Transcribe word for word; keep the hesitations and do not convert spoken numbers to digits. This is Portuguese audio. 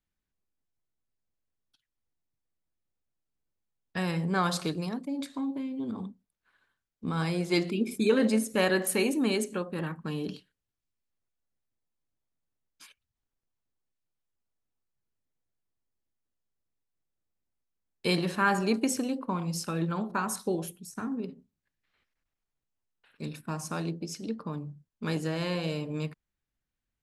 É, não, acho que ele nem atende convênio, não. Mas ele tem fila de espera de seis meses para operar com ele. Ele faz lipo e silicone, só ele não faz rosto, sabe? Ele faz só lipo e silicone. Mas é, minha